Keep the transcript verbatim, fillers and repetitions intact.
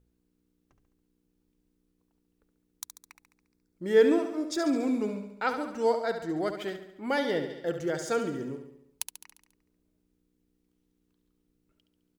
Mienu nkyɛmu num ahodoɔ aduowɔtwe ma yɛn aduasa mienu.